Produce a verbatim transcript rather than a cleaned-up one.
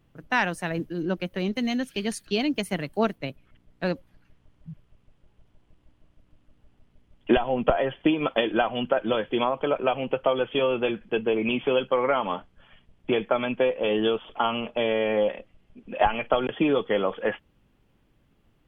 recortar. O sea, la, lo que estoy entendiendo es que ellos quieren que se recorte. La Junta estima, la Junta, los estimados que la, la Junta estableció desde el, desde el inicio del programa, ciertamente ellos han, eh, han establecido que los